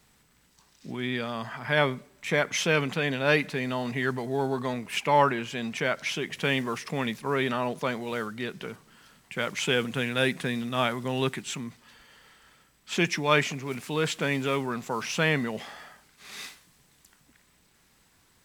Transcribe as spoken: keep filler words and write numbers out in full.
We uh, have chapter seventeen and eighteen on here, but where we're going to start is in chapter sixteen, verse twenty-three, and I don't think we'll ever get to chapter seventeen and eighteen tonight. We're going to look at some situations with the Philistines over in First Samuel.